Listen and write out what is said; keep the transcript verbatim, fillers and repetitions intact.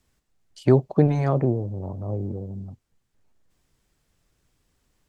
記憶にあるような、ないような。